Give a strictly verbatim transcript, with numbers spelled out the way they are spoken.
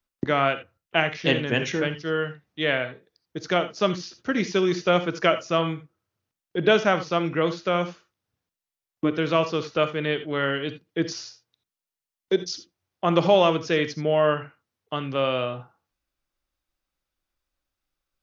got action adventure. and adventure. Yeah, it's got some pretty silly stuff. It's got some. It does have some gross stuff, but there's also stuff in it where it it's it's on the whole, I would say it's more on the